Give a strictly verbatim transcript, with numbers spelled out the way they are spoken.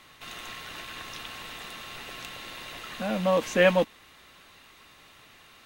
I don't know if Sam will